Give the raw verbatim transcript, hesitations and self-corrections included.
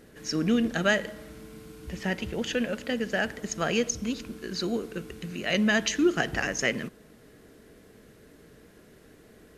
So, nun, aber das hatte ich auch schon öfter gesagt, es war jetzt nicht so wie ein Märtyrerdasein.